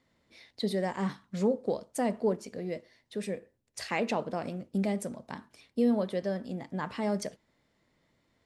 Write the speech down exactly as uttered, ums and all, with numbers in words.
就觉得啊，如果再过几个月，就是还找不到应应该怎么办？因为我觉得你哪哪怕要缴。